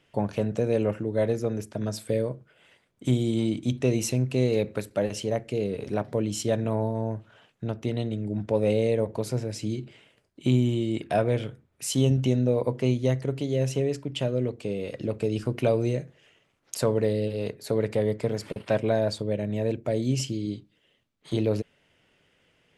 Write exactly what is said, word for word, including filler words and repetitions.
con gente de los lugares donde está más feo y, y te dicen que pues pareciera que la policía no, no tiene ningún poder o cosas así. Y a ver, sí entiendo, ok, ya creo que ya sí había escuchado lo que, lo que dijo Claudia sobre, sobre que había que respetar la soberanía del país y, y los